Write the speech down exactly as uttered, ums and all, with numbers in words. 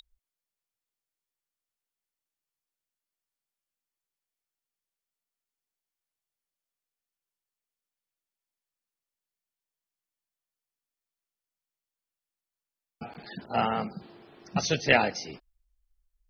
Um, associati.